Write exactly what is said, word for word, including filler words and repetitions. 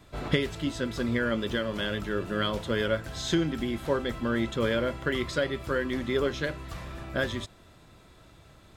Hey, it's Keith Simpson here. I'm the General Manager of Norel Toyota, soon to be Fort McMurray Toyota. Pretty excited for our new dealership. As you've